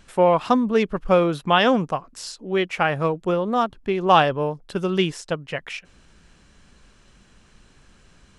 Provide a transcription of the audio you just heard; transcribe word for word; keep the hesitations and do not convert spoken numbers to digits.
for humbly propose my own thoughts, which I hope will not be liable to the least objection.